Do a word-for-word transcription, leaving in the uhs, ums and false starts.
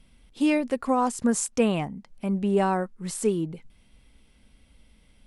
Here the cross must stand and be our rede.